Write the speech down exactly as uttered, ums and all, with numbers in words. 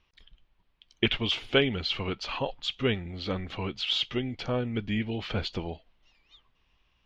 It was famous for its hot springs and for its springtime medieval festival.